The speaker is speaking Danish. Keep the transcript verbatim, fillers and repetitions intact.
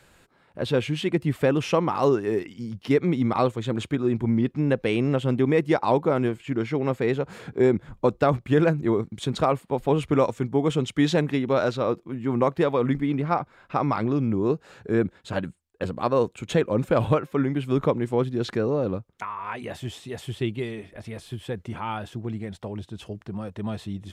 Altså, jeg synes ikke, at de er faldet så meget øh, igennem i meget, for eksempel spillet ind på midten af banen og sådan. Det er jo mere de her afgørende situationer og faser. Øhm, og der er jo Bjelland jo central forsvarsspiller, og Finn Bogason spidsangriber. Altså, jo nok der, hvor Lyngby egentlig har, har manglet noget. Øhm, så har det altså bare været totalt unfair hold for Lyngbys vedkommende i forhold til de her skader, eller? Nej, jeg synes, jeg synes ikke... Altså, jeg synes, at de har Superligaens dårligste trup. Det må, det må jeg sige. De